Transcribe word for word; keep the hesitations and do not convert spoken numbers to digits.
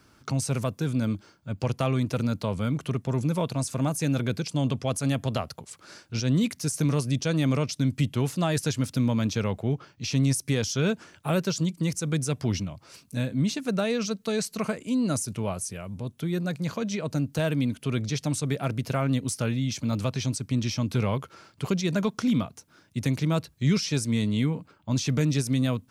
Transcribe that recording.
konserwatywnym portalu internetowym, który porównywał transformację energetyczną do płacenia podatków. Że nikt z tym rozliczeniem rocznym P I T-ów, no a jesteśmy w tym momencie roku, i się nie spieszy, ale też nikt nie chce być za późno. Mi się wydaje, że to jest trochę inna sytuacja, bo tu jednak nie chodzi o ten termin, który gdzieś tam sobie arbitralnie ustaliliśmy na dwa tysiące pięćdziesiąty rok. Tu chodzi jednak o klimat. I ten klimat już się zmienił, on się będzie zmieniał